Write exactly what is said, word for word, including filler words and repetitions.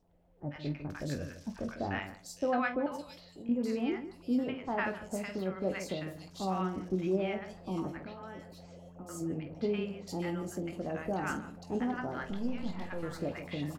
As you consider the So I thought in the end, let's have a personal reflection on the year, on the clients, on the mentees, and on the things that I've done. And I'd like you to have a reflection